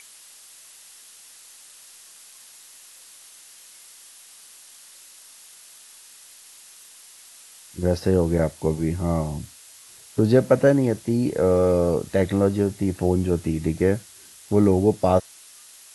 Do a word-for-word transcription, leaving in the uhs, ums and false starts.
वैसे ही हो गया आपको भी, हाँ। तुझे पता नहीं, इतनी टेक्नोलॉजी होती, फ़ोन जो थी, ठीक है, वो लोगों पास